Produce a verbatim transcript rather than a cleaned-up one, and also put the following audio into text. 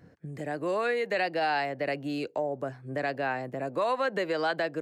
Дорогой и дорогая, дорогие оба, дорогая, дорогого довела до груди.